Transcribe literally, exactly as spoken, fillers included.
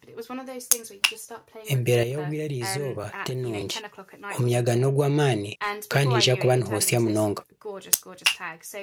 embeera y'obwire izooba tennungi omuyaga n'ogw'amaanyi kandi nja kuba nihoosya munonga